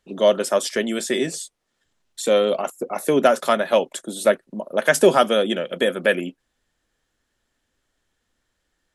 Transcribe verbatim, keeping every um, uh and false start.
regardless how strenuous it is. So I th- I feel that's kind of helped because it's like like I still have a you know a bit of a belly.